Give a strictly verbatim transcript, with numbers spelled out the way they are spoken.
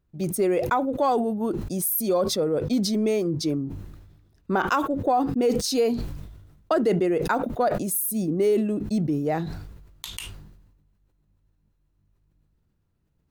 bitere akwụkwọ ọgụgụ isii ọ chọrọ iji mee njem, ma akwụkwọ mechie, o debere akwụkwọ isii n'elu ibe ya.